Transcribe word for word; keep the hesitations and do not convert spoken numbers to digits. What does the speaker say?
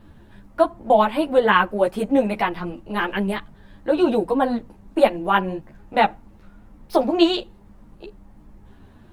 ก็บอสให้เวลากูอาทิตย์หนึ่งในการทำงานอันเนี้ยแล้วอยู่ๆก็มันเปลี่ยนวันแบบส่งพรุ่งนี้